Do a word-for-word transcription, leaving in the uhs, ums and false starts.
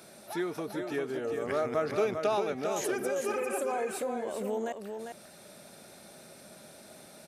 Si u thot ty tjetër, vazhdojnë tallen, no?